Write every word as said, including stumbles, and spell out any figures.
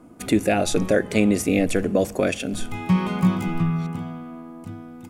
two thousand thirteen is the answer to both questions.